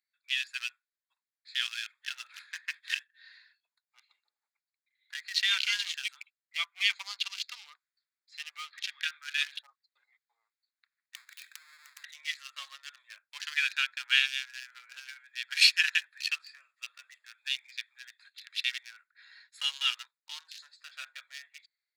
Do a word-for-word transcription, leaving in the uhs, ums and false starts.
Gelirse ben şey oluyorum, yanarım. Peki şey hakkında ne düşünüyorsun? Yapmaya falan çalıştın mı? Seni böyle küçükken böyle İngilizce zaten anlamıyorum ya. Hoşuma gelen şarkı böyle diye bir şey çalışıyorum. Zaten bilmiyorum ne İngilizce ne bir Türkçe bir şey bilmiyorum. Sallardım. Onun dışında işte şarkı yapmayı hiç